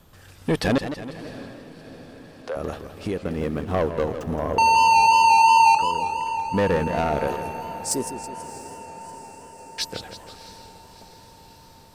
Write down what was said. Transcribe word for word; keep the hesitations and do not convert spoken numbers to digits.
Nythän täällä Hietaniemen hautausmaalla meren äärellä. Sitten.